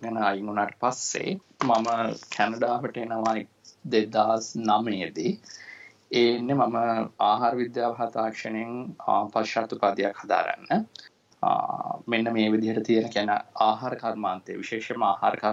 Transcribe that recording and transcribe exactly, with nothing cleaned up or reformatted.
ගැන අයින් වුණාට පස්සේ මම කැනඩාවට එනවා දෙදාස් නවයේදී. ඒ ඉන්නේ මම ආහාර විද්‍යාව හා තාක්ෂණයෙන් පශ්චාත්තුපාදයක් හදාරන්න. මෙන්න මේ විදිහට තියෙන කියන ආහාර කර්මාන්තයේ විශේෂයෙන්ම ආහාර